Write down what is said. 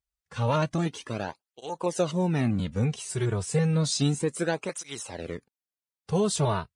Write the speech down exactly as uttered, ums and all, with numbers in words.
川跡駅から大小曽方面に分岐する路線の新設が決議される。当初は